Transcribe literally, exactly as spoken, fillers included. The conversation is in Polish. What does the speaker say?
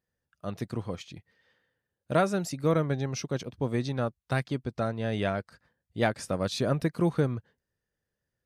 antykruchości. Razem z Igorem będziemy szukać odpowiedzi na takie pytania jak jak stawać się antykruchym,